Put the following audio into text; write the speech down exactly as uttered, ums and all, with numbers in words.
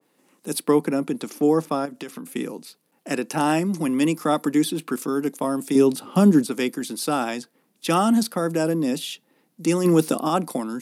that's broken up into four or five different fields. At a time when many crop producers prefer to farm fields hundreds of acres in size, John has carved out a niche dealing with the odd corners